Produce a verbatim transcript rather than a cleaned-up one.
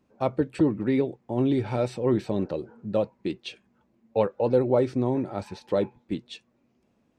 Aperture grille only has horizontal, dot pitch, or otherwise known as stripe pitch.